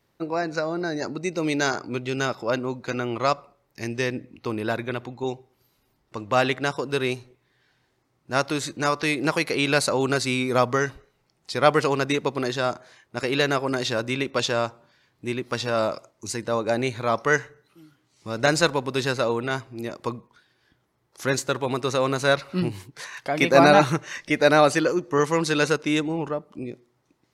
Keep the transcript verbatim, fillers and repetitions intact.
Ang kuan sa una nya buti to mina medyo na kuan og kanang rap and then to nilarga na pug ko. Pagbalik na ako diri nato nato nakoy kaila sa una si Rubber. Si Rubber sa una di pa po na siya nakaila na ako na siya dili pa siya dili pa siya unsay tawag ani rapper. Uh, dancer pa po to siya sa una. Nya pag Friendster pa man to sa una sir. Mm. kita na, na kita na sila perform sila sa T M O rap.